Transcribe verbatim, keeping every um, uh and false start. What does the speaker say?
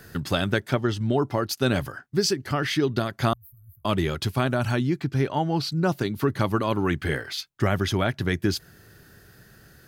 plan that covers more parts than ever. Visit car shield dot com audio to find out how you could pay almost nothing for covered auto repairs. Drivers who activate this